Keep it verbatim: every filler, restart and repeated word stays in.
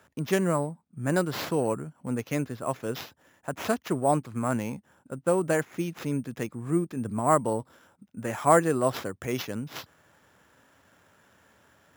In general, men of the sword, when they came to his office, had such a want of money that though their feet seemed to take root in the marble, they hardly lost their patience.